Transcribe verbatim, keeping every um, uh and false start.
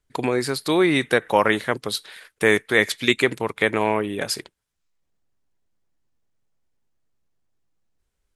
como dices tú, y te corrijan, pues te, te expliquen por qué no y así.